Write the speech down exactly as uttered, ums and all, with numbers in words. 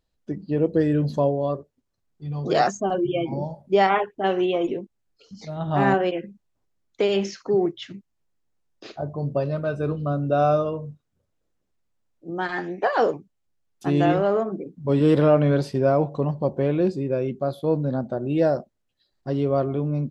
Te quiero pedir un favor y no voy a... Ya sabía yo, No, ya sabía yo. ajá, A ver, te escucho. acompáñame a hacer un mandado. Mandado. ¿Mandado Sí, a dónde? voy a ir a la universidad a buscar unos papeles y de ahí paso donde Natalia a llevarle un